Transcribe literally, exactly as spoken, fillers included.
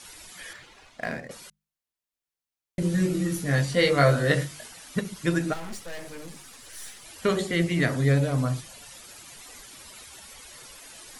Yani bilirsin yani şey var böyle gıdıklanmış dayaklarım. Çok şey değil yani uyarı amaç.